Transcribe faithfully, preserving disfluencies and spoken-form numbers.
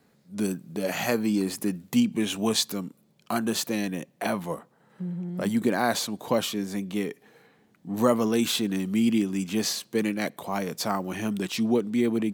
the the heaviest, the deepest wisdom, understanding ever. Mm-hmm. Like you can ask some questions and get revelation immediately just spending that quiet time with him that you wouldn't be able to